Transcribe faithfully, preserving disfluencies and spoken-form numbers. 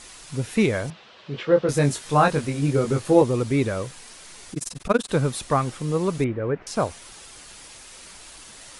The fear, which represents flight of the ego before the libido, is supposed to have sprung from the libido itself.